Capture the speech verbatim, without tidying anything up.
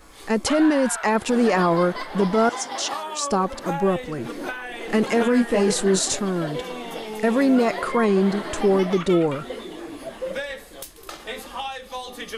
At ten minutes after the hour, the bus stopped abruptly, and every face was turned. Every neck craned toward the door.